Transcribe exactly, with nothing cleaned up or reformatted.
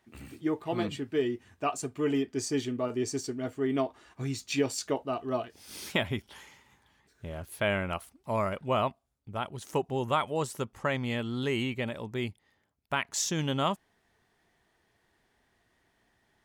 your comment mm. should be, that's a brilliant decision by the assistant referee, not, oh, he's just got that right. Yeah, he, yeah, fair enough. All right, well, that was football. That was the Premier League, and it'll be back soon enough.